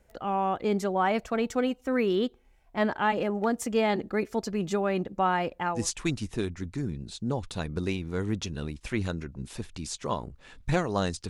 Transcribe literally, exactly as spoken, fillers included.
uh, in July of twenty twenty-three. And I am once again grateful to be joined by our... This twenty-third Dragoons, not, I believe, originally three hundred fifty strong, paralysed a